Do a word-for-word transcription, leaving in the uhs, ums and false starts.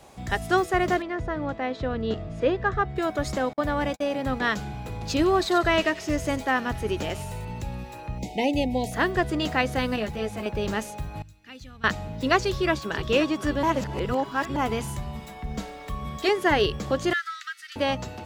活動された皆さんを対象に成果発表として行われているのが中央障害学習センター祭りです。来年もさんがつに開催が予定されています。会場は東広島芸術文化ローハンダです。現在こちらのお祭りで